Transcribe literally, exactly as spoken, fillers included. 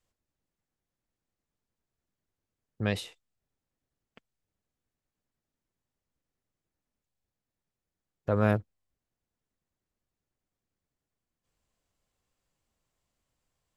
ماشي. تمام.